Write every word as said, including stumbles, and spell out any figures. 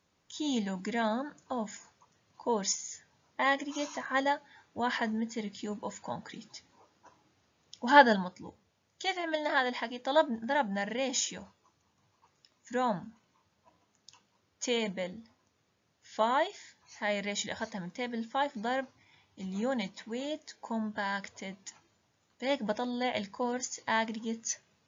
kilogram of coarse aggregate على واحد متر كيوب of concrete. وهذا المطلوب. كيف عملنا هذا الحكي؟ طلبنا ضربنا الريشيو from table five، هاي الريشيو اللي أخذتها من table five ضرب اليونت ويت compacted، بهيك بطلع الكورس aggregate